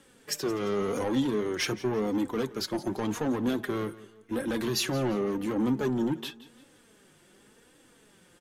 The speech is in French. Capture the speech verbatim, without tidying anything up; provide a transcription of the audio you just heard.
Euh, alors oui, euh, chapeau à mes collègues, parce qu'encore une fois, on voit bien que l'agression euh, dure même pas une minute.